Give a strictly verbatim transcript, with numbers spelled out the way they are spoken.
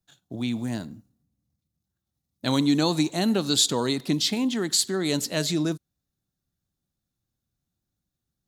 we win. And when you know the end of the story, it can change your experience as you live